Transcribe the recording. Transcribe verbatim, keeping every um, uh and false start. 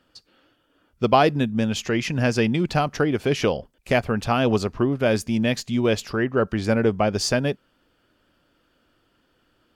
The Biden administration has a new top trade official. Katherine Tai was approved as the next U S trade representative by the Senate.